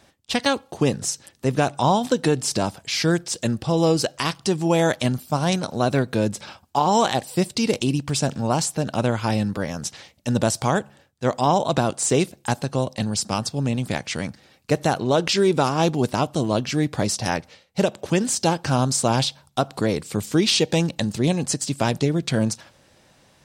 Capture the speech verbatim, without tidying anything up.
Check out Quince. They've got all the good stuff, shirts and polos, activewear, and fine leather goods, all at fifty to eighty percent less than other high-end brands. And the best part? They're all about safe, ethical, and responsible manufacturing. Get that luxury vibe without the luxury price tag. Hit up quince.com slash upgrade for free shipping and three sixty-five day returns.